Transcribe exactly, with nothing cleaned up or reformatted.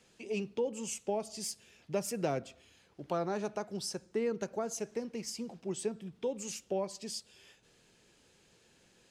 em todos os postes da cidade. O Paraná já está com setenta por cento, quase setenta e cinco por cento de todos os postes